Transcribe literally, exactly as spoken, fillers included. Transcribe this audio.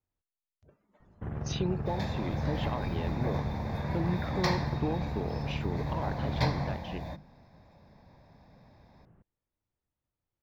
清光绪三十二年末，分科多所属阿尔泰山一带之。